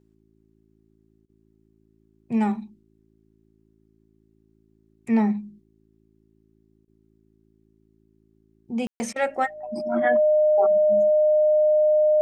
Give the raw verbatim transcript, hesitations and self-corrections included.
No, no. ¿De qué es frecuente en zonas?